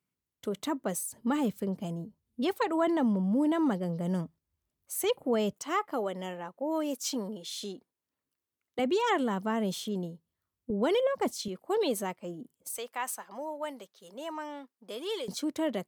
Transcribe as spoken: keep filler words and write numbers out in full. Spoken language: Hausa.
To tabbas mahaifinka ne ya faɗi wannan mummunan maganganun, sai kuwa ya taka wannan rago ya cinye shi. Ɗabi'ar labarin shi ne, wani lokaci ko me za ka yi sai ka samu wanda ke neman dalilin cutar da